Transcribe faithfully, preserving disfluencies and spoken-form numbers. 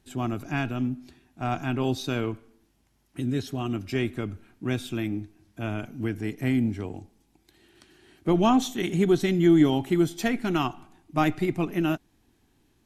this one of Adam, uh, and also in this one of Jacob wrestling uh, with the angel. But whilst he was in New York, he was taken up by people in a